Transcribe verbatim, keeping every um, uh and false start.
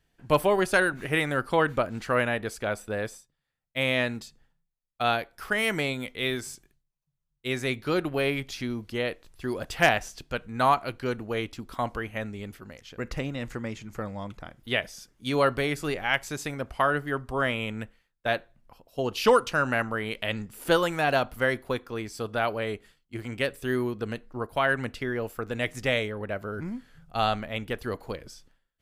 Before we started hitting the record button, Troy and I discussed this, and uh, cramming is is a good way to get through a test, but not a good way to comprehend the information. Retain information for a long time. Yes. You are basically accessing the part of your brain that holds short-term memory and filling that up very quickly so that way you can get through the ma- required material for the next day or whatever, mm-hmm. um, and get through a quiz.